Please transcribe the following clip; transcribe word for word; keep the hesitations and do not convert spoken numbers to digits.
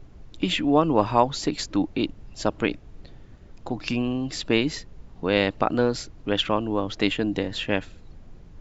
Each one will house six to eight separate cooking spaces where partner restaurants will station their chefs.